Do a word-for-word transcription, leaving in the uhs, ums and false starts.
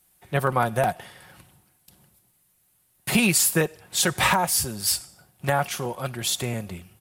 Never mind that. Peace that surpasses natural understanding.